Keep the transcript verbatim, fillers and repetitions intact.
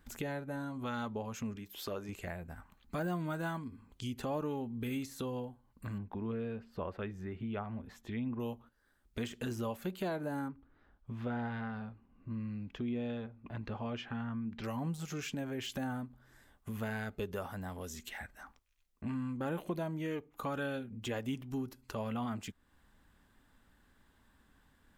کردم و باهاشون ریتم سازی کردم. بعدم اومدم گیتار و بیس و گروه سازهای ذهی یا همون استرینگ رو بهش اضافه کردم و توی انتهاش هم درامز روش نوشتم و به داها نوازی کردم. برای خودم یه کار جدید بود، تا حالا همچین